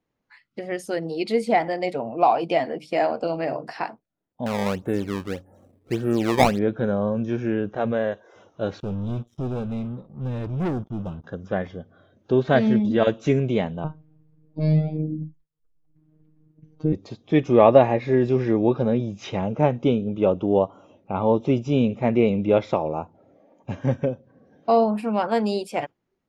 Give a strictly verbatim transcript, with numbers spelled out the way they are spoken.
就是索尼之前的那种老一点的片，我都没有看。哦，对对对，就是我感觉可能就是他们呃索尼出的那那六部吧，可能算是都算是比嗯较经典的。嗯对，最最主要的还是就是我可能以前看电影比较多，然后最近看电影比较少了。哦，是吗？那你以前？